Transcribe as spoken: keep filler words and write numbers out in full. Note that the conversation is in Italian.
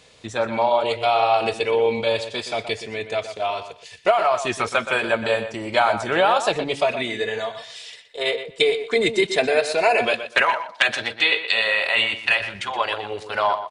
fisarmonica, le trombe, spesso anche strumenti a fiato. Però no, sì, sono sempre degli ambienti ganzi. L'unica cosa che mi fa ridere, no? È che quindi te ci andavi a suonare, beh, però penso che te eh, eri tra i più giovani comunque, no?